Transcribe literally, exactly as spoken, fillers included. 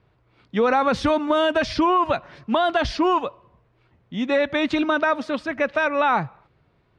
E orava, Senhor, manda chuva, manda chuva. E de repente ele mandava o seu secretário lá.